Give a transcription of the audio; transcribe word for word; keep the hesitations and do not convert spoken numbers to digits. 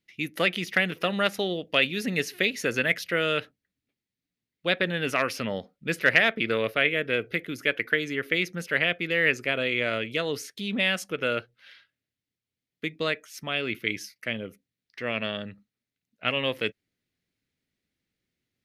He's like he's trying to thumb wrestle by using his face as an extra weapon in his arsenal. Mister Happy, though, if I had to pick who's got the crazier face, Mister Happy there has got a uh, yellow ski mask with a big black smiley face kind of drawn on. I don't know if it